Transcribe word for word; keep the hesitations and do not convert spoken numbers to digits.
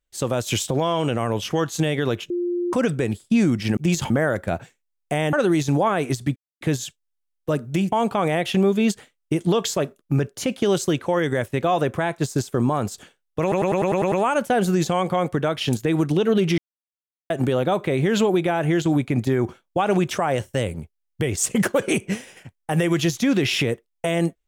Sylvester Stallone and Arnold Schwarzenegger, like, could have been huge in these America. And part of the reason why is because, like, the Hong Kong action movies, it looks like meticulously choreographed. Like, oh, they practiced this for months. But a lot of times with these Hong Kong productions, they would literally just and be like, okay, here's what we got. Here's what we can do. Why don't we try a thing, basically? And they would just do this shit. And